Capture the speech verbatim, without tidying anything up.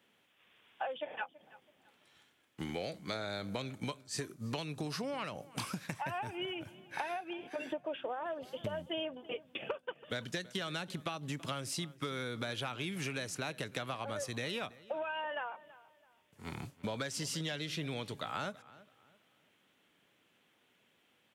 Euh, je... Bon, ben, bande, c'est bande cochon alors. Ah oui, ah oui, comme ce cochon, ah oui, ça c'est... Ben, peut-être qu'il y en a qui partent du principe, euh, ben, j'arrive, je laisse là, quelqu'un va ramasser derrière. Voilà. Bon, ben c'est signalé chez nous en tout cas, hein.